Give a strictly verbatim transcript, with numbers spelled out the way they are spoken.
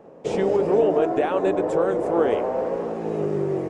Shoe with Ruhlman down into turn three.